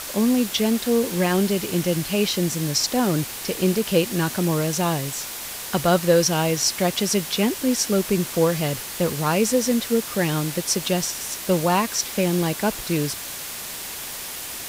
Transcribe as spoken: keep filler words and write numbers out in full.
only gentle, rounded indentations in the stone to indicate Nakamura's eyes. Above those eyes stretches a gently sloping forehead that rises into a crown that suggests the waxed fan-like updos